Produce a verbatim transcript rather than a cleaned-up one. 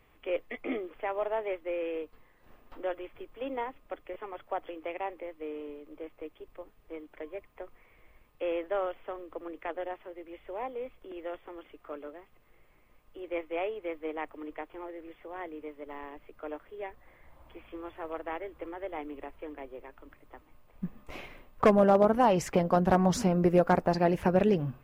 que se aborda desde dos disciplinas, porque somos cuatro integrantes de, de este equipo, del proyecto. Eh, dos son comunicadoras audiovisuales y dos somos psicólogas. Y desde ahí, desde la comunicación audiovisual y desde la psicología, quisimos abordar el tema de la emigración gallega, concretamente. ¿Cómo lo abordáis? ¿Qué encontramos en Videocartas Galiza Berlín?